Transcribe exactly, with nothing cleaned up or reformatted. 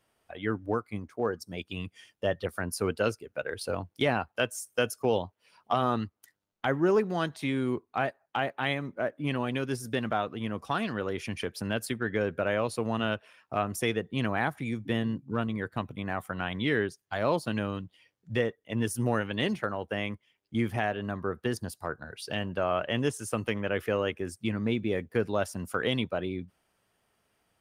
you're working towards making that difference so it does get better. So yeah, that's that's cool. Um, I really want to, I, I, I am, uh, you know, I know this has been about, you know, client relationships, and that's super good, but I also want to um, say that, you know, after you've been running your company now for nine years, I also know that, and this is more of an internal thing, you've had a number of business partners. And, uh, and this is something that I feel like is, you know, maybe a good lesson for anybody